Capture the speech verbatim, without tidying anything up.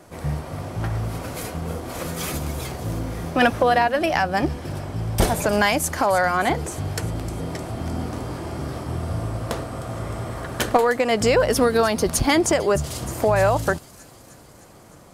I'm going to pull it out of the oven. It has some nice color on it. What we're going to do is we're going to tent it with foil for